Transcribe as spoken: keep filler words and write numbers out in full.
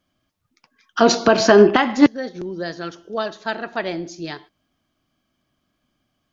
Els percentatges d'ajudes als quals fa referència